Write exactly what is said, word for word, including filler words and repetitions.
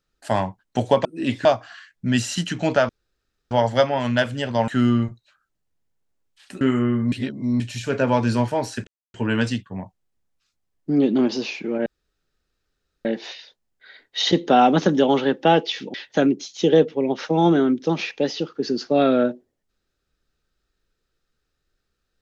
Enfin, pourquoi pas et quoi. Mais si tu comptes avoir vraiment un avenir dans le que, que tu souhaites avoir des enfants, c'est problématique pour moi. Non, mais ça, je suis. Ouais. Bref. Je sais pas, moi ça me dérangerait pas, tu vois. Ça me titillerait pour l'enfant, mais en même temps, je suis pas sûr que ce soit. euh,